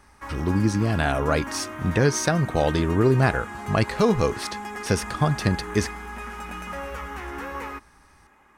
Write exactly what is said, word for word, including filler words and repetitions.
Louisiana writes, does sound quality really matter? My co-host says content is